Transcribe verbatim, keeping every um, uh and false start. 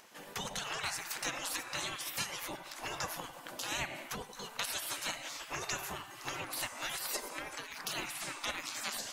Pour que nous, les Africains, nous ayons ce niveau, nous devons créer beaucoup de sociétés. Nous devons nous lancer massivement dans les classes de la